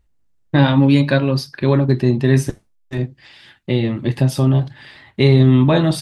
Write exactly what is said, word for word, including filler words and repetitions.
Ah, muy bien, Carlos. Qué bueno que te interese eh, esta zona. Eh, bueno,